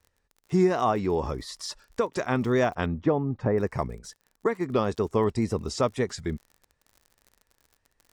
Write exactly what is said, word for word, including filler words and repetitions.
Here are your hosts, Doctor Andrea and John Taylor Cummings, recognised authorities on the subjects of